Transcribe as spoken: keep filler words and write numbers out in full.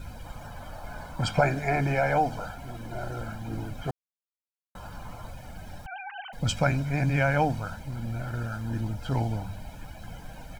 was playing Andy Iova. And, uh, we would was playing Andy Iova. And uh, we would throw